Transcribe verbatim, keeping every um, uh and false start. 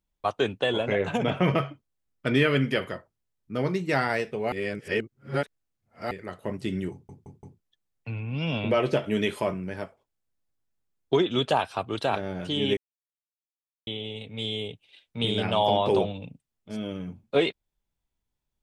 มาตื่นเต้นโอเค แล้วเนี่ย นะอันนี้เป็นเกี่ยวกับนวนิยายตัวเอ็นเอฟหลักความจริงอยู่อืคุณบามรู้จักยูนิคอร์นไหมครับอุ้ยรู้จักครับรู้จัอ่ากที่ยูนิมีมีมีมีหนามนอตรงตูดตรงเอ้ย